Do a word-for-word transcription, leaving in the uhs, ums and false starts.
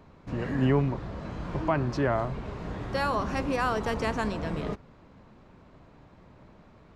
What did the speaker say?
你有半价？对啊，我 Happy Hour 再加上你的免。